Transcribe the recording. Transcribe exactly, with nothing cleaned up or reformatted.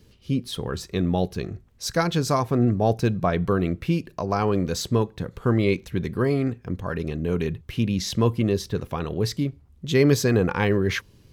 heat source in malting. Scotch is often malted by burning peat, allowing the smoke to permeate through the grain, imparting a noted peaty smokiness to the final whiskey. Jameson and Irish